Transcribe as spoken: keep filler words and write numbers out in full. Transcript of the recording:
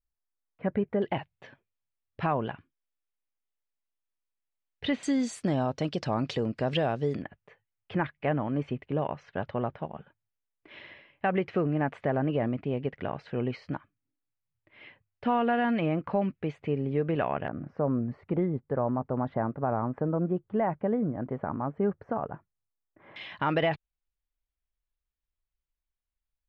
Kapitel ett. Paula. Precis när jag tänker ta en klunk av rödvinet knackar någon i sitt glas för att hålla tal. Jag blir tvungen att ställa ner mitt eget glas för att lyssna. Talaren är en kompis till jubilaren som skryter om att de har känt varandra sedan de gick läkarlinjen tillsammans i Uppsala. Han berättar